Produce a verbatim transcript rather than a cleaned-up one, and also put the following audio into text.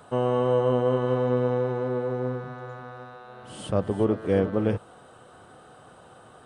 सतगुर केवल